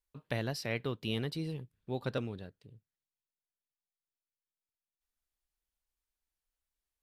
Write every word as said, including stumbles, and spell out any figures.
अब पहला सेट होती है ना चीज़ें, वो ख़त्म हो जाती हैं।